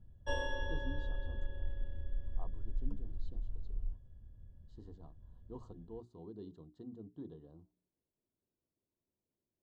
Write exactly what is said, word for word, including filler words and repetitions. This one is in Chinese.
这是你想象出来的，而不是真正的现实的结果。事实上，有很多所谓的一种真正对的人，